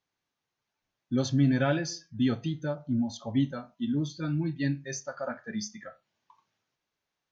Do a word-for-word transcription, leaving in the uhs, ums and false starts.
Los minerales biotita y moscovita ilustran muy bien esta característica.